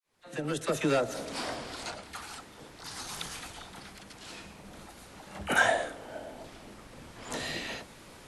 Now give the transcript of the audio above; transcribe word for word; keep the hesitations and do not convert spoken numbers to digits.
de nuestra ciudad.